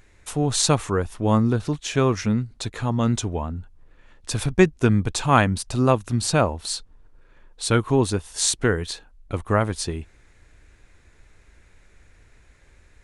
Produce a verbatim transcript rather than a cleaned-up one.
For suffereth one little children to come unto one, to forbid them betimes to love themselves, so causeth the spirit of gravity.